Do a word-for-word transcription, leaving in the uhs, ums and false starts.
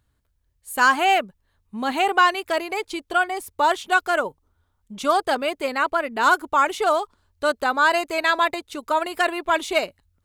સાહેબ, મહેરબાની કરીને ચિત્રોને સ્પર્શ ન કરો! જો તમે તેના પર ડાઘ પાડશો, તો તમારે તેના માટે ચૂકવણી કરવી પડશે.